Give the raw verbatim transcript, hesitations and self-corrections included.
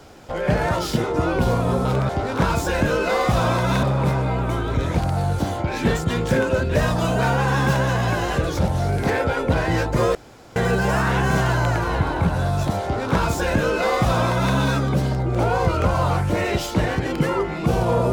Well, sugar, I said love, listening to the devil lies, everywhere you go, lies. I said love, oh Lord, I can't stand it no more.